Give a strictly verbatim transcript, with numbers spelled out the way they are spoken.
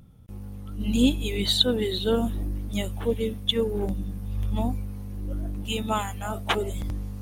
ni ibisubizo nyakuri by ubuntu bw imana kuri